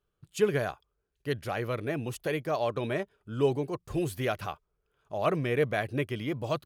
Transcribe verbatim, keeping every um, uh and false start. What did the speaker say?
چڑ گیا کہ ڈرائیور نے مشترکہ آٹو میں لوگوں کو ٹھونس دیا تھا اور میرے بیٹھنے کے لیے بہت